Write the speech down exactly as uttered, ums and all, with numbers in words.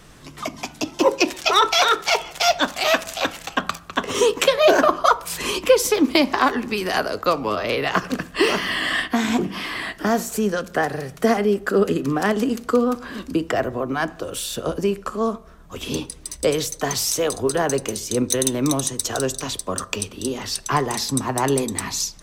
Creo que se me ha olvidado cómo era. Ácido tartárico y málico, bicarbonato sódico. Oye, ¿estás segura de que siempre le hemos echado estas porquerías a las magdalenas?